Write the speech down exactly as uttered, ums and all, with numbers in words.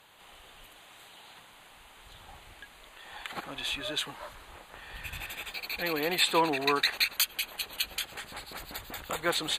I'll just use this one. Anyway, any stone will work. I've got some